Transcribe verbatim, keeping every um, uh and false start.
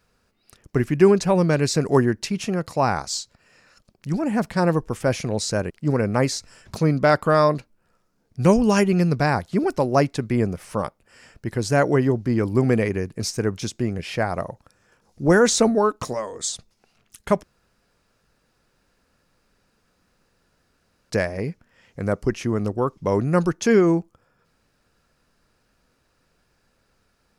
But if you're doing telemedicine or you're teaching a class, you want to have kind of a professional setting. You want a nice, clean background. No lighting in the back. You want the light to be in the front because that way you'll be illuminated instead of just being a shadow. Wear some work clothes. Couple day, and that puts you in the work mode. Number two,